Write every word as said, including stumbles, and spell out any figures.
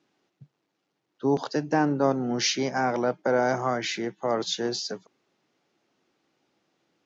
دوخت دندانموشی اغلب برای حاشیهی پارچه استفاده میشود.